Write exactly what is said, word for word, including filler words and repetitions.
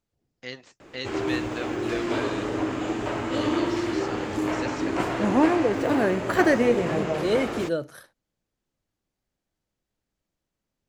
Ant-Man the Global. Et ça serait. Ah, 카드 네 개. 오케이, qui d'autre?